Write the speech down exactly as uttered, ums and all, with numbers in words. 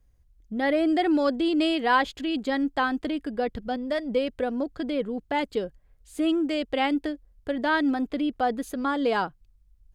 नरेंद्र मोदी ने राश्ट्री जनतांत्रिक गठबंधन दे प्रमुख दे रूपै च सिंह दे परैंत्त प्रधानमंत्री पद सम्हालेआ।